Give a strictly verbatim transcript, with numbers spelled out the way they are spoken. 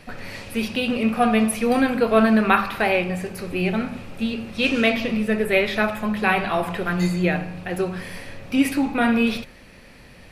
sich gegen in Konventionen geronnene Machtverhältnisse zu wehren, die jeden Menschen in dieser Gesellschaft von klein auf tyrannisieren. Also dies tut man nicht,